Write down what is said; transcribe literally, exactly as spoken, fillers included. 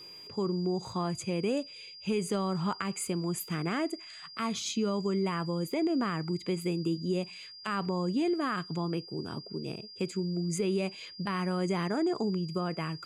پر مخاطره، هزارها عکس مستند، اشیا و لوازم مربوط به زندگی قبایل و اقوام گوناگونه که تو موزه برادران امیدوار در